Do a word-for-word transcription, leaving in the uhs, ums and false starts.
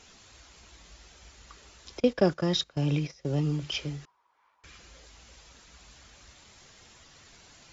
Ты какашка, Алиса вонючая.